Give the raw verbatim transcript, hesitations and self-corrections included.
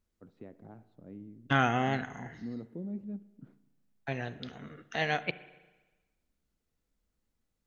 Por si acaso, ahí. No, no. No me los puedo imaginar. Bueno, no, bueno,